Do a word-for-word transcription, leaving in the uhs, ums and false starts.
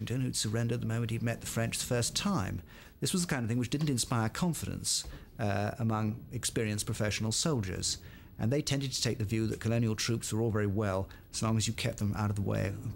who'd surrendered the moment he'd met the French the first time. This was the kind of thing which didn't inspire confidence uh, among experienced professional soldiers, and they tended to take the view that colonial troops were all very well so long as you kept them out of the way of